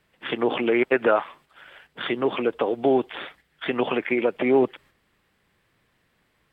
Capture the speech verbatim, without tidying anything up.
חינוך לידע, חינוך לתרבות, חינוך לקהילתיות.